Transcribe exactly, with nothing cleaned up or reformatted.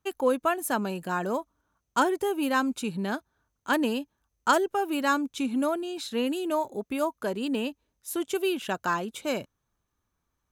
એ કોઈપણ સમયગાળો, અર્ધવિરામચિહ્ન અને અલ્પવિરામચિહ્નોની શ્રેણીનો ઉપયોગ કરીને સૂચવી શકાય છે.